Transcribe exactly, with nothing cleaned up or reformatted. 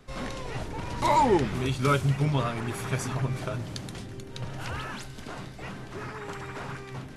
Oh, wie ich Leuten einen Bumerang in die Fresse hauen kann.